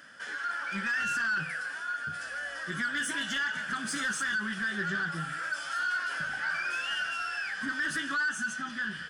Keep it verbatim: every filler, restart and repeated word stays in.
You guys, uh, if you're missing a jacket, come see us later. We've got your jacket. If you're missing glasses, come get it.